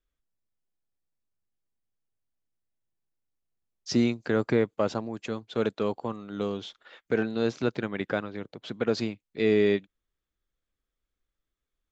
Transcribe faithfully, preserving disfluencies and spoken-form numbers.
Sí, creo que pasa mucho, sobre todo con los, pero él no es latinoamericano, ¿cierto? Pues, pero sí, eh,